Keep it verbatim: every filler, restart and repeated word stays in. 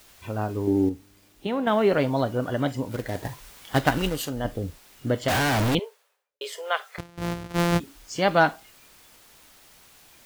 Lalu Imam Nawawi rahimahullah dalam Al-Majmu' berkata, at-ta'minu sunnatun, baca amin disunahkan. Siapa?